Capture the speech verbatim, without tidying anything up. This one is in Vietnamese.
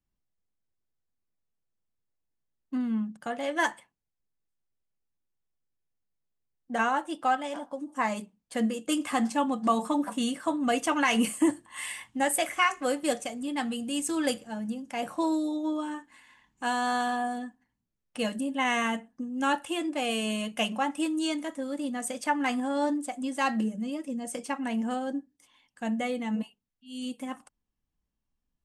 Ừm, có lẽ vậy. Đó, thì có lẽ là cũng phải chuẩn bị tinh thần cho một bầu không khí không mấy trong lành. Nó sẽ khác với việc chẳng như là mình đi du lịch ở những cái khu ờ, kiểu như là nó thiên về cảnh quan thiên nhiên các thứ thì nó sẽ trong lành hơn, chẳng như ra biển ấy thì nó sẽ trong lành hơn. Còn đây là mình đi theo